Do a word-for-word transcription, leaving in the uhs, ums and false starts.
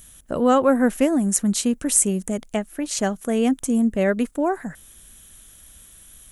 But what were her feelings when she perceived that every shelf lay empty and bare before her?